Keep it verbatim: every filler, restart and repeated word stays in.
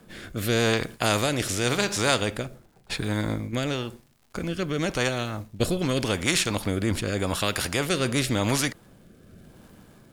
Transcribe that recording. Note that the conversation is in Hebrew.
ואהבה נכזבת, זה הרקע, שמאלר כנראה באמת היה בחור מאוד רגיש, אנחנו יודעים שהיה גם אחר כך גבר רגיש מהמוזיקה.